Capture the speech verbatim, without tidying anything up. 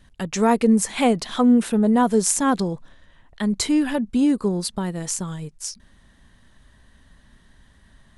A dragon's head hung from another's saddle, and two had bugles by their sides.